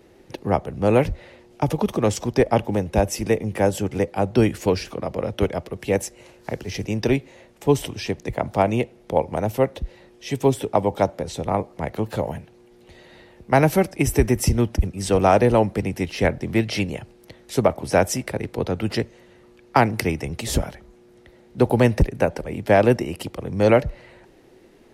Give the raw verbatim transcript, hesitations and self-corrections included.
Robert Mueller a făcut cunoscute argumentațiile în cazurile a doi foști colaboratori apropiați ai președintelui, fostul șef de campanie Paul Manafort și fostul avocat personal Michael Cohen. Manafort este deținut în izolare la un penitenciar din Virginia, sub acuzații care îi pot aduce ani grei de închisoare. Documentele date la iveală de echipa lui Mueller